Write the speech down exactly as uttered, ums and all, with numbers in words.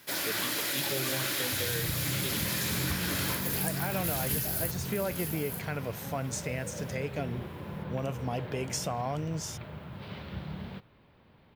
People want I, I don't know. I just I just feel like it'd be a kind of a fun stance to take on one of my big songs.